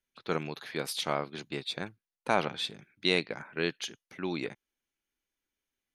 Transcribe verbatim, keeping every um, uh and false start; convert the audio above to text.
któremu utkwiła strzała w grzbiecie, tarza się, biega, ryczy, pluje.